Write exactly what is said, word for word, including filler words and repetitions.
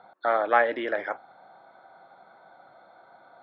เอ่อ ไลน์ ไอ ดี อะไรครับ